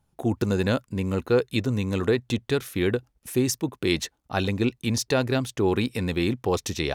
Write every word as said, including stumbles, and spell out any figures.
കൂട്ടുന്നതിന് നിങ്ങൾക്ക് ഇത് നിങ്ങളുടെ ട്വിറ്റർ ഫീഡ്, ഫേസ്ബുക്ക് പേജ് അല്ലെങ്കിൽ ഇൻസ്റ്റാഗ്രാം സ്റ്റോറി എന്നിവയിൽ പോസ്റ്റ് ചെയ്യാം.